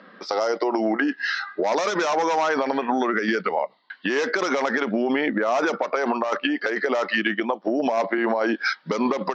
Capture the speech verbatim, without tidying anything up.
സഹായത്തോടുകൂടി വളരെ വ്യാപകമായി നടന്നിട്ടുള്ള ഒരു കയ്യേറ്റമാണ്. ഏക്കർ കണക്കിന് ഭൂമി വ്യാജ പട്ടയമുണ്ടാക്കി കൈക്കലാക്കിയിരിക്കുന്ന ഭൂമാഫിയയുമായി ബന്ധപ്പെട്ട്